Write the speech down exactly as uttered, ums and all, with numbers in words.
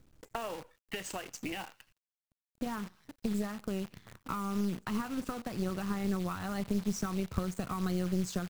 oh, this lights me up. Yeah, exactly. Um, I haven't felt that yoga high in a while. I think you saw me post that all my yoga instructors